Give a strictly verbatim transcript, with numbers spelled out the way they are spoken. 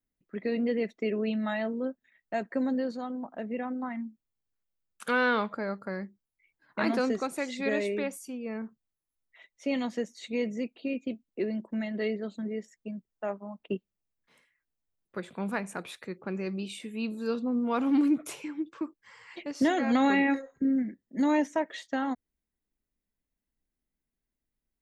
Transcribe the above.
Porque eu ainda devo ter o e-mail, ah, porque eu mandei-os on- a vir online. Ah, ok, ok. Eu Ah, não então tu sei se te consegues ver a cheguei. espécie. é. Sim, eu não sei se te cheguei a dizer que tipo, eu encomendei eles no dia seguinte estavam aqui. Pois convém, sabes que quando é bichos vivos eles não demoram muito tempo a Não, chegar, não é, porque. hum, não é essa a questão.